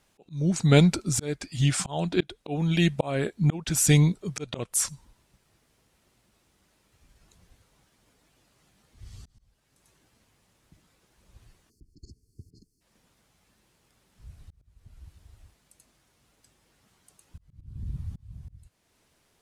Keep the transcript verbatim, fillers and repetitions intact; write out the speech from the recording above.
Movement that he found it only by noticing the dots.